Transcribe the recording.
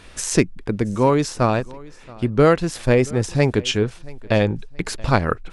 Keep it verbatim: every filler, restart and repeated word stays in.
Sick at the gory sight, he buried his face in his handkerchief and expired.